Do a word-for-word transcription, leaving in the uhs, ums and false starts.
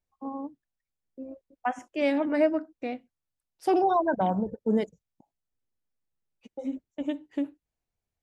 어. 음. 맛있게 한번 해 볼게. 성공하면 나 언니한테 보내줄게.